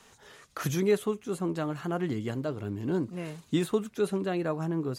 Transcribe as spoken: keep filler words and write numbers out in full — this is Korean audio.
그중에 소득주 성장을 하나를 얘기한다 그러면은 네. 이 소득주 성장이라고 하는 것은